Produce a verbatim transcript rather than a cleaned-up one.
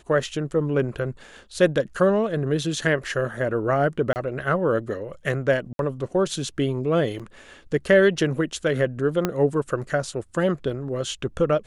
question from Linton, said that Colonel and Missus Hampshire had arrived about an hour ago, and that, one of the horses being lame, the carriage in which they had driven over from Castle Frampton was to put up